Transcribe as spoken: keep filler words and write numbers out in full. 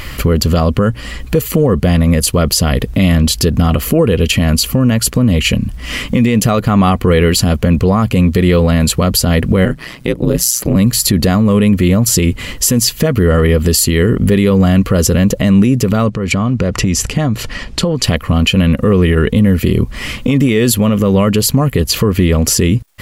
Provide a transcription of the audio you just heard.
for a developer before banning its website and did not afford it a chance for an explanation. Indian telecom operators have been blocking Videoland's website, where it lists links to downloading V L C, since February of this year. Videoland president and lead developer Jean-Baptiste Kempf told TechCrunch in an earlier interview, India is one of the largest markets for V L C.